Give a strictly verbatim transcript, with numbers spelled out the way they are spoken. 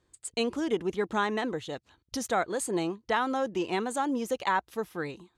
It's included with your Prime membership. To start listening, download the Amazon Music app for free.